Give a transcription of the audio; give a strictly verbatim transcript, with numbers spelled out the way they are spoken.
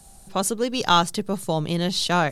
possibly be asked to perform in a show.